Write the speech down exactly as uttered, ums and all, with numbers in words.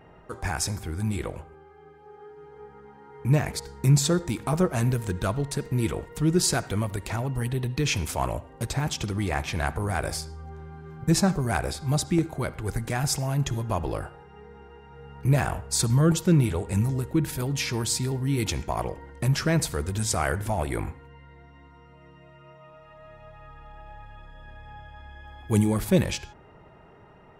for passing through the needle. Next, insert the other end of the double-tip needle through the septum of the calibrated addition funnel attached to the reaction apparatus. This apparatus must be equipped with a gas line to a bubbler. Now, submerge the needle in the liquid-filled SureSeal reagent bottle and transfer the desired volume. When you are finished,